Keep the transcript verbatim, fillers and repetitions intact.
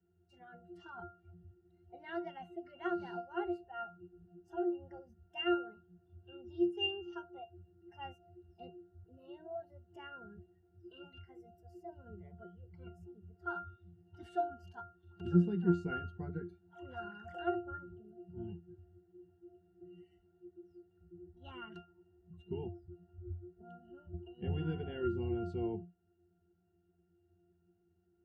and on top. And now that I figured out that a water spout, something goes down. And these things help it because it nails it down. And because it's a cylinder, but you can't see the top. The phone's top. Is this like your science project? No, it's kind of fun to do. Mm. Yeah. It's cool. Mm-hmm. And we live in Arizona, so